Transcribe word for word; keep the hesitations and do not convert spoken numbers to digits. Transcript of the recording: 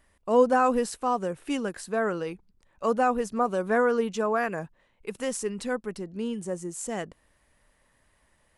O thou his father, Felix, verily, O thou his mother, verily, Joanna, if this interpreted means as is said.